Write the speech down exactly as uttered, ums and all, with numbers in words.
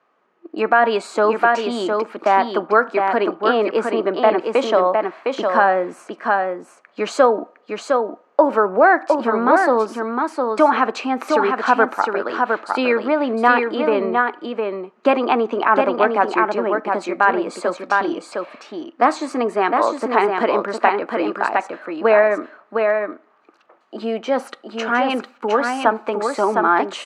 Your body is so, Your fatigued, body is so fatigued that the work you're putting work in you're isn't, putting even in beneficial isn't even beneficial because because you're so you're so overworked. overworked. Your muscles your muscles don't have a chance, to recover, chance properly. to recover properly. So you're really not so you're even really not even getting anything out getting of the workouts you're doing workouts because your body is so fatigued. is so fatigued. That's just an example That's just to an kind example of put in perspective put in perspective for you guys. Where where you just you try just and force try and something force so something much